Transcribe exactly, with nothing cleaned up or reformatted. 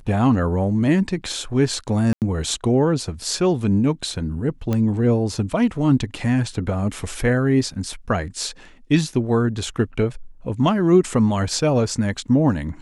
down a romantic Swiss glen where scores of sylvan nooks and rippling rills invite one to cast about for fairies and sprites, is the word descriptive of my route from Marcellus next morning.